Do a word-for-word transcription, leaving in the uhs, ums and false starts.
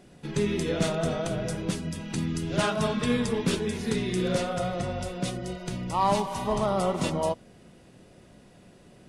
Já não digo o que dizia ao falar de nós.